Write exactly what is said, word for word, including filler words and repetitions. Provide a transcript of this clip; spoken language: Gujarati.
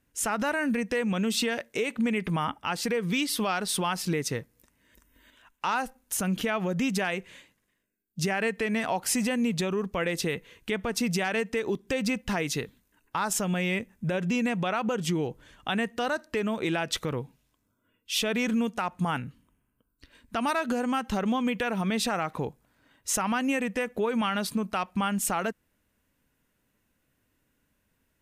સાધારણ રીતે મનુષ્ય એક મિનિટમાં આશરે વીસ વાર શ્વાસ લે છે. આ સંખ્યા વધી જાય જ્યારે તેને ઓક્સિજનની જરૂર પડે છે કે પછી જ્યારે તે ઉત્તેજિત થાય છે. આ સમયે દર્દીને બરાબર જુઓ અને તરત તેનો ઈલાજ કરો. શરીરનું તાપમાન. તમારા ઘરમાં થર્મોમીટર હંમેશા રાખો. સામાન્ય રીતે કોઈ માણસનું તાપમાન સાડા